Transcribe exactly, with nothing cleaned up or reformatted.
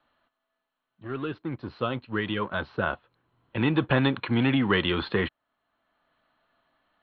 You're listening to Psyched Radio S F, an independent community radio station.